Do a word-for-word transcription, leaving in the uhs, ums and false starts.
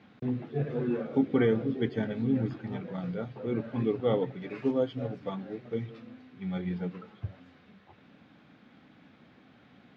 Couple yavuzwe cyane muri muzika nyarwanda kubera urukundo rwabo kugera ubwo baje no gupanga ubukwe nyuma biza gupfa